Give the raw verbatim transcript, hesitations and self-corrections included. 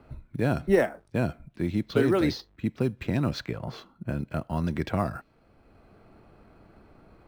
Yeah. Yeah. Yeah. He played. So really, like, he played piano scales and uh, on the guitar.